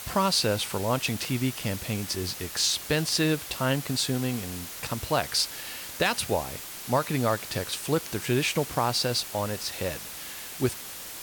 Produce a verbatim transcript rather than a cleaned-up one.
process for launching T V campaigns is expensive, time-consuming, and complex. That's why marketing architects flip the traditional process on its head. With